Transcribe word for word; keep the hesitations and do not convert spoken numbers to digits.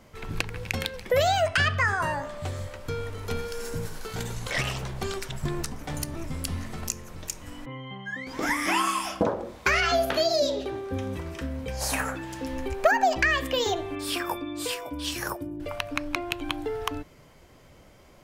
Green apple. Ice cream. Pudding ice cream.